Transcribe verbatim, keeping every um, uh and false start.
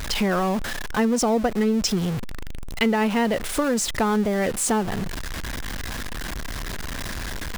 tarot, I was all but nineteen, and I had at first gone there at seven.